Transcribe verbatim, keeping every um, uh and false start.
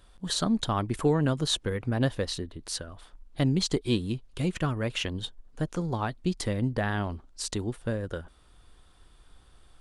was some time before another spirit manifested itself, and Mister E gave directions that the light be turned down still further.